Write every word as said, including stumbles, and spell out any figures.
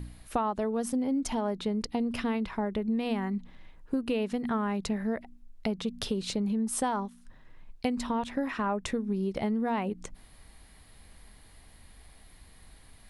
Father was an intelligent and kind-hearted man who gave an eye to her education himself and taught her how to read and write.